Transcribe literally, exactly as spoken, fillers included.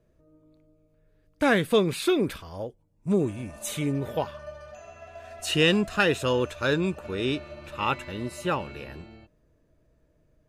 待奉圣朝，沐浴清化。前太守陈奎查陈孝廉。